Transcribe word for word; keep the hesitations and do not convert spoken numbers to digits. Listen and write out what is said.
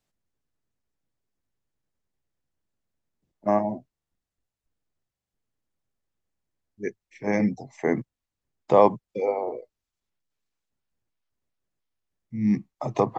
اه، فهمت فهمت. طب. مم. طب